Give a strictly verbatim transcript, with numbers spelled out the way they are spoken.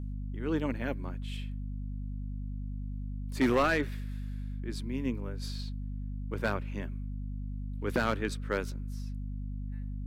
you really don't have much. See, life is meaningless without Him, without His presence.